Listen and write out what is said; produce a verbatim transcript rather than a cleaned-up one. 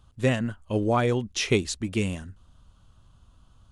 Then a wild chase began.